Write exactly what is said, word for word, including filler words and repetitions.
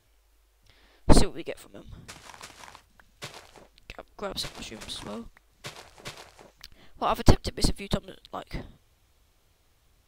See what we get from him. Grab, grab some mushrooms as well. Well, I've attempted this a few times, like